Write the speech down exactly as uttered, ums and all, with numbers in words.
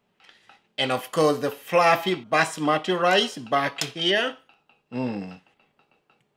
And of course, the fluffy basmati rice back here. Mm.